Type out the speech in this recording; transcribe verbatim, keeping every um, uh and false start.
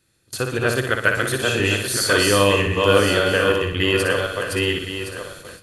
نسيت لها فكرة بتاعت نسيت الصياد ضايع لعبة إبليس فصيل